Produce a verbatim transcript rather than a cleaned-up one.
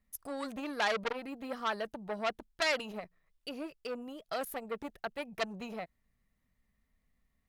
School ਦੀ library ਦੀ ਹਾਲਤ ਬਹੁਤ ਭੈੜੀ ਹੈ। ਇਹ ਇੰਨੀ ਅਸੰਗਠਿਤ ਅਤੇ ਗੰਦੀ ਹੈ।